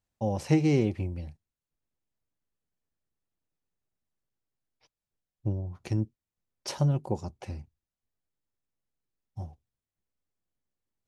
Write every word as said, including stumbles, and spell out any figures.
어, 세계의 빅맨. 어, 괜찮을 것 같아. 어,